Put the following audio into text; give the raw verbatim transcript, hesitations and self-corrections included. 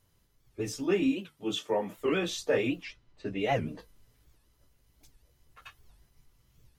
This lead was from first stage to the end.